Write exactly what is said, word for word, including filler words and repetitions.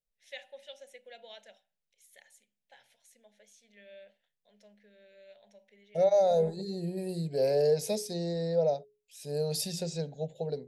faire confiance à ses collaborateurs. Et ça, c'est pas forcément facile euh, en tant que, en tant que P D G. Ah oui, oui, oui, ben ça c'est voilà. C'est aussi ça c'est le gros problème.